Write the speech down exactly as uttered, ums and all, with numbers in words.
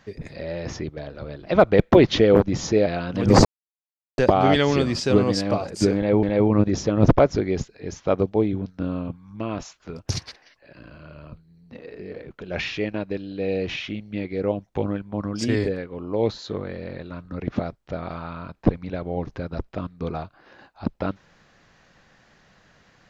Eh sì, bella, bella. E vabbè, poi c'è Odissea nello spazio, duemilauno Odissea nello spazio. duemilauno Odissea nello spazio, che è, è stato poi un uh, must. Uh, la scena delle scimmie che rompono il monolite sì. con l'osso, e l'hanno rifatta tremila volte adattandola a tanti